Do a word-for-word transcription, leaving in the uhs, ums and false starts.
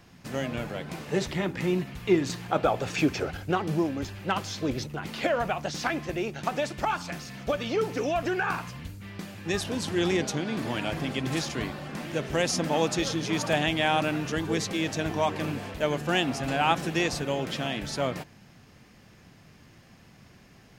Very nerve-wracking. This campaign is about the future, not rumors, not sleaze. And I care about the sanctity of this process, whether you do or do not. This was really a turning point, I think, in history. The press and politicians used to hang out and drink whiskey at ten o'clock and they were friends. And after this, it all changed. So